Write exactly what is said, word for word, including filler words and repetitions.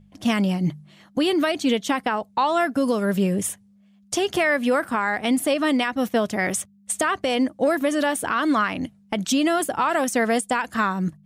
Canyon. We invite you to check out all our Google reviews. Take care of your car and save on Napa filters. Stop in or visit us online at genos auto service dot com.